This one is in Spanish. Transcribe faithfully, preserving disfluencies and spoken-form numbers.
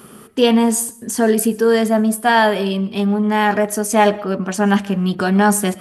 tienes solicitudes de amistad en, en una red social con personas que ni conoces,